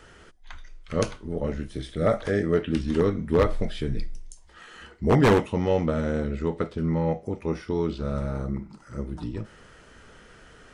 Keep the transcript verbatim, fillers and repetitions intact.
Hop, vous rajoutez cela et votre lazy load doit fonctionner. Bon, bien autrement, ben, je vois pas tellement autre chose à, à vous dire.